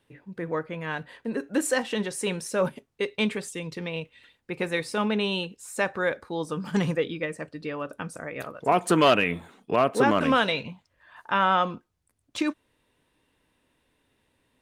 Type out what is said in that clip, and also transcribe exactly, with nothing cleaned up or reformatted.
be working on. And th this session just seems so I interesting to me because there's so many separate pools of money that you guys have to deal with. I'm sorry, y'all. That's Lots of money. Lots of Lots money. of money. Um, two